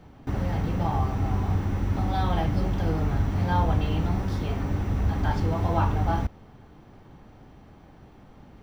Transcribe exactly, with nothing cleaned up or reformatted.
อย่างที่บอกต้องเล่าอะไรเพิ่มเติมอ่ะให้เล่าวันนี้ต้องเขียนอัตชีวประวัติแล้วป่ะ